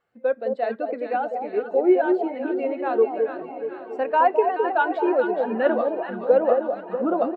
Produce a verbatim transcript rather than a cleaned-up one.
पर पंचायतों के विकास के लिए कोई राशि नहीं देने का आरोप लगा है। सरकार की महत्वाकांक्षी योजना नरवा, गरुआ, घुरवा